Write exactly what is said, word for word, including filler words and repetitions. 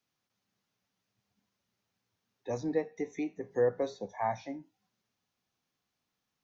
Doesn't it defeat the purpose of hashing?